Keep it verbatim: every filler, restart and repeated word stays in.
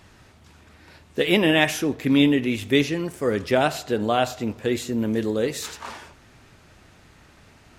The international community's vision for a just and lasting peace in the Middle East